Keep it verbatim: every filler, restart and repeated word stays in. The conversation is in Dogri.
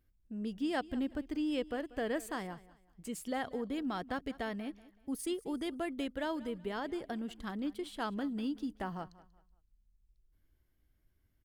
मिगी अपने भतरीए पर तरस आया जिसलै ओह्दे माता पिता ने उस्सी ओह्दे बड्डे भ्राऊ दे ब्याह् दे अनुश्ठानें च शामल नेईं कीता हा।